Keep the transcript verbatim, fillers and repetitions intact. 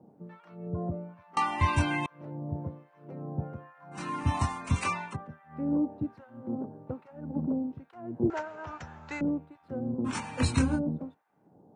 T'es où, petite sœur? Dans quel Brooklyn, chez quel boulevard? T'es où, petite sœur? Est-ce que